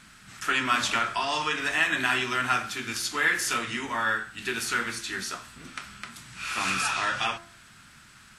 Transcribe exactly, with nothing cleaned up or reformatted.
pretty much got all the way to the end, and now you learn how to do this squared, so you are you did a service to yourself. Thumbs are up.